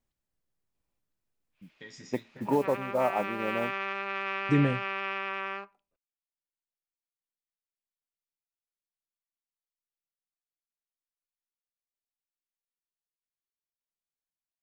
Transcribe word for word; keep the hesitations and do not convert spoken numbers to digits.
근데 그거든가 아니면은 Dime.